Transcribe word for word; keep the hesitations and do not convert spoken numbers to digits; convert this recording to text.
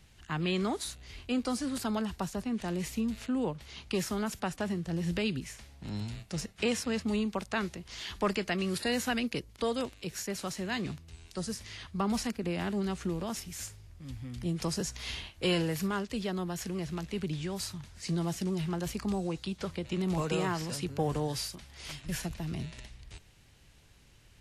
a menos, entonces usamos las pastas dentales sin flúor, que son las pastas dentales babies. Mm. Entonces, eso es muy importante, porque también ustedes saben que todo exceso hace daño. Entonces, vamos a crear una fluorosis. Uh-huh. Y entonces, el esmalte ya no va a ser un esmalte brilloso, sino va a ser un esmalte así como huequitos que tiene moteados y poroso. Uh-huh. Exactamente.